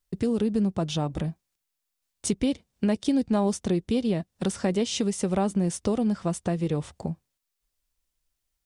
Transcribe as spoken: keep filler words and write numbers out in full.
Пил рыбину под жабры. Теперь накинуть на острые перья расходящегося в разные стороны хвоста веревку.